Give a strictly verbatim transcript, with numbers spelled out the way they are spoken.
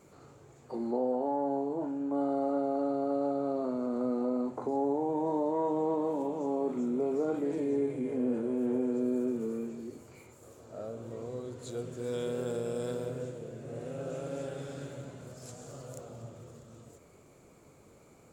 اللهم كن لوليك الحجة